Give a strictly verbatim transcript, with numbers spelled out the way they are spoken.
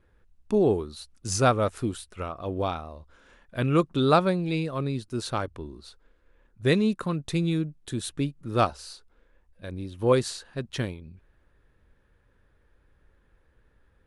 Paused Zarathustra a while, and looked lovingly on his disciples. Then he continued to speak thus, and his voice had changed.